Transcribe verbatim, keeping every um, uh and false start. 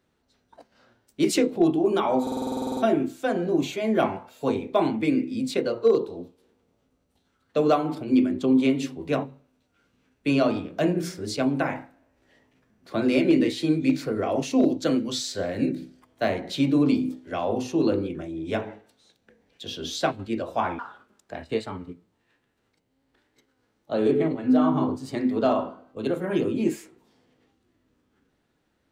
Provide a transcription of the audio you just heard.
一切苦毒、恼恨、愤怒、喧嚷、毁谤，并一切的恶毒，都当从你们中间除掉，并要以恩慈相待，存怜悯的心，彼此饶恕，正如神在基督里饶恕了你们一样。这是上帝的话语，感谢上帝。呃，有一篇文章哈，我之前读到，我觉得非常有意思。